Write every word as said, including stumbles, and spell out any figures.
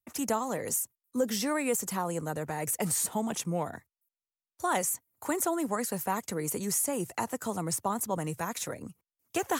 fifty dollars, luxurious Italian leather bags, and so much more. Plus, Quince only works with factories that use safe, ethical, and responsible manufacturing. Get the